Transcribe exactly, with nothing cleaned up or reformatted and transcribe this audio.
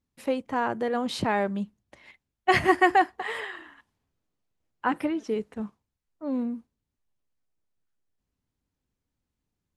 Enfeitada, ela é um charme. Acredito. Hum.